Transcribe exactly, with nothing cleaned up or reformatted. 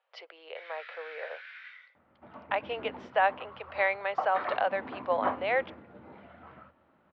to be in my career. I can get stuck in comparing myself to other people and their